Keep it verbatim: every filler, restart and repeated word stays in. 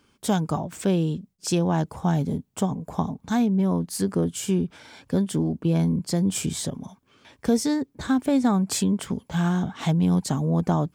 赚稿费接外快的状况，他也没有资格去跟主编争取什么。可是他非常清楚，他还没有掌握到